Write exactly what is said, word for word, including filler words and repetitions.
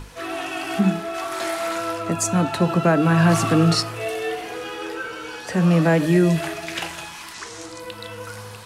Hmm. Let's not talk about my husband. Tell me about you.